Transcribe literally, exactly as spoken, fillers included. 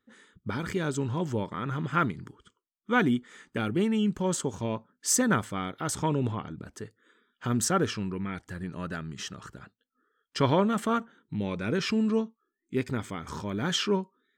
برخی از اونها واقعا هم همین بود. ولی در بین این پاسخها سه نفر از خانم‌ها البته همسرشون رو مردترین آدم میشناختن. چهار نفر مادرشون رو، یک نفر خالش رو،